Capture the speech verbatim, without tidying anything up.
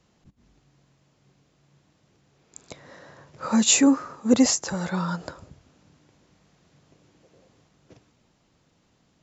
хочу в ресторан